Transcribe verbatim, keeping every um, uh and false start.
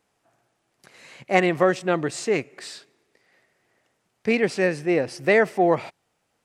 And in verse number six, Peter says this, therefore,